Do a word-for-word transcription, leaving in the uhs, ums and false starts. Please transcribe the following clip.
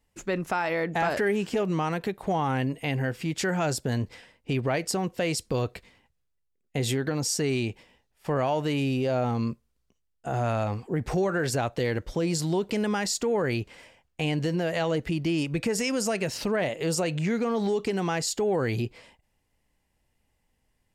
been fired. After but... he killed Monica Kwan and her future husband, he writes on Facebook, as you're going to see, for all the um, uh, reporters out there to please look into my story. And then the L A P D, because it was like a threat. It was like, you're going to look into my story.